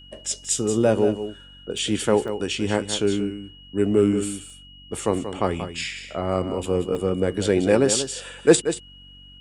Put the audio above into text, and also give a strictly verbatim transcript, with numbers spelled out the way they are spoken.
to the level that she felt that she had to remove the front page um, of, a, of a magazine. Now let's let's. let's